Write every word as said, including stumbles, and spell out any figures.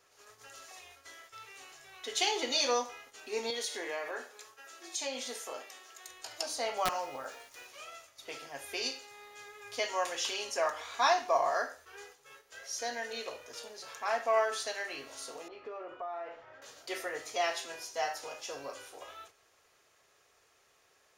To change a needle, you need a screwdriver. To change the foot, the same one will work. Speaking of feet, Kenmore machines are high bar center needle. This one is a high bar center needle. So when you go to buy different attachments, that's what you'll look for.